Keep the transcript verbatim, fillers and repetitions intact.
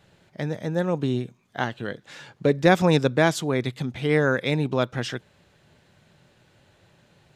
and, and then it'll be accurate. But definitely the best way to compare any blood pressure